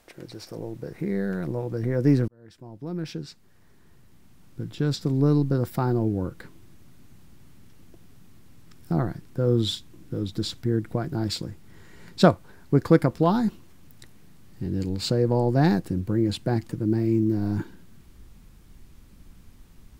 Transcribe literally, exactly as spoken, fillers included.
Try just a little bit here, a little bit here. These are very small blemishes, but just a little bit of final work. All right, those, those disappeared quite nicely. So we click apply, and it'll save all that and bring us back to the main uh,